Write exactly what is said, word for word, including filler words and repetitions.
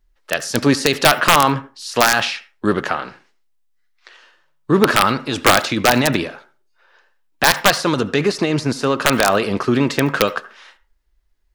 That's simplysafe.com slash Rubicon. Rubicon is brought to you by Nebbia. Backed by some of the biggest names in Silicon Valley, including Tim Cook,